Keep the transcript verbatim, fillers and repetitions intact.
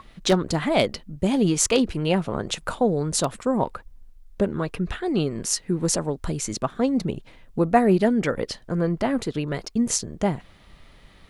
jumped ahead, barely escaping the avalanche of coal and soft rock. But my companions, who were several paces behind me, were buried under it and undoubtedly met instant death.